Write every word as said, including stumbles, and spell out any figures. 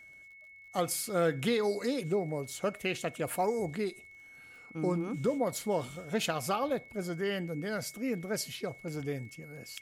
als äh, G O E damals, heute steht ja V O G. Mhm. Und damals war Richard Sarlet Präsident und der ist dreiunddreißig Jahre Präsident gewesen.